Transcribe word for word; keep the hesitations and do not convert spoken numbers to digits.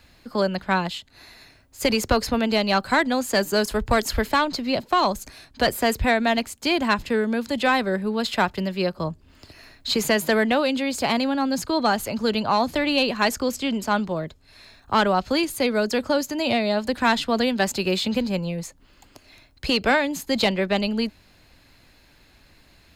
in the crash. City spokeswoman Danielle Cardinal says those reports were found to be false, but says paramedics did have to remove the driver who was trapped in the vehicle. She says there were no injuries to anyone on the school bus, including all thirty-eight high school students on board. Ottawa police say roads are closed in the area of the crash while the investigation continues. P. Burns, the gender-bending lead